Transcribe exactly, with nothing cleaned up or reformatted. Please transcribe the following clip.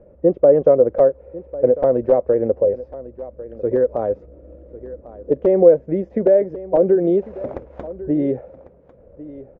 inch by inch onto the cart, and it finally dropped right into place. So here it lies. It came with these two bags underneath the